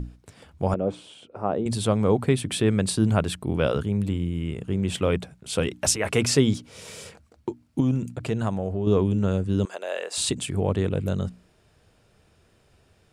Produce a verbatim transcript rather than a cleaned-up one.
hvor han også har en sæson med okay succes, men siden har det sgu været rimelig, rimelig sløjt. Så altså, jeg kan ikke se, uden at kende ham overhovedet, og uden at vide, om han er sindssygt hurtig eller et eller andet.